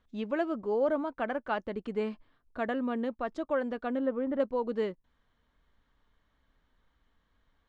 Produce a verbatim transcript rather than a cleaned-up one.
இவ்வளவு கோரமா கடற்காத்தடிக்குதே. கடல் மண்ணு பச்சை குழந்தை கண்ணுல விழுந்துட போகுது.